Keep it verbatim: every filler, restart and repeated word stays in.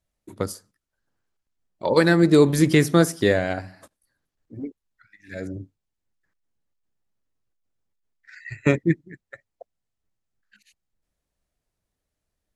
Kupası. O önemli değil. O bizi kesmez ki ya. Lazım.